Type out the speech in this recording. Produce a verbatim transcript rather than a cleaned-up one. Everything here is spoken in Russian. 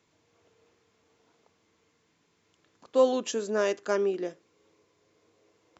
кто лучше знает камиля